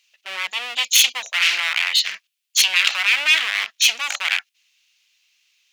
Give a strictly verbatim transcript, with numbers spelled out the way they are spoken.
اومده میگه چی بخورم ماهرشم، چی نخورم نه ها، چی بخورم.